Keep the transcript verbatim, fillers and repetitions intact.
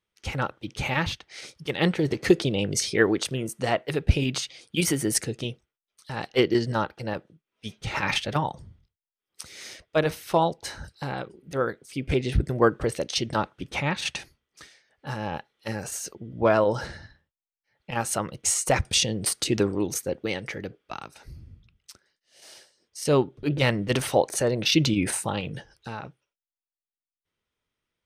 cannot be cached, you can enter the cookie names here, which means that if a page uses this cookie, uh, it is not going to be cached at all. By default, uh, there are a few pages within WordPress that should not be cached, uh, as well as some exceptions to the rules that we entered above. So again, the default settings should do you fine. Uh,